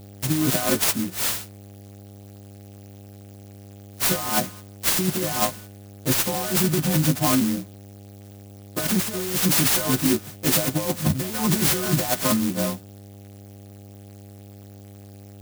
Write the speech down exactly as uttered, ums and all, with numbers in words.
Try, keep it out, as far as it depends upon you. Reconciliation should start with you. It's like, well, they don't deserve that from you, though.